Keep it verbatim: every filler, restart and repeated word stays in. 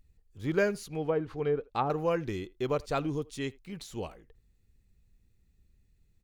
Reliance mobile ফোনের আর ওয়ার্ল্ডে এবার চালু হচ্ছে কিডস ওয়ার্ল্ড